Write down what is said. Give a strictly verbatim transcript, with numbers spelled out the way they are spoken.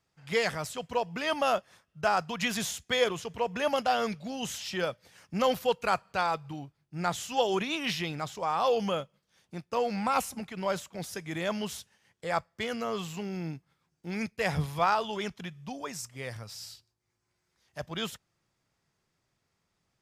guerra, se o problema da, do desespero, se o problema da angústia não for tratado na sua origem, na sua alma, então o máximo que nós conseguiremos é apenas um, um intervalo entre duas guerras. É por isso que